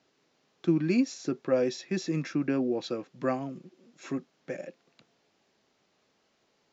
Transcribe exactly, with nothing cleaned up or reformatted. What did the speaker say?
To Li's surprise his intruder was a brown fruit bat.